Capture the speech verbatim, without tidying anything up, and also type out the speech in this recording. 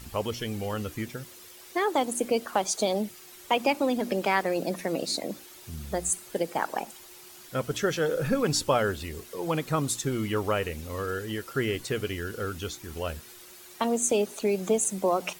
publishing more in the future? No, that is a good question. I definitely have been gathering information. Mm. Let's put it that way. Now, Patricia, who inspires you when it comes to your writing or your creativity or, or just your life? I would say through this book,